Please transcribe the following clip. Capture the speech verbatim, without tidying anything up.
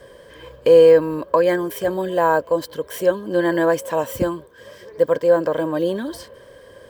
Eh, hoy anunciamos la construcción de una nueva instalación deportiva en Torremolinos,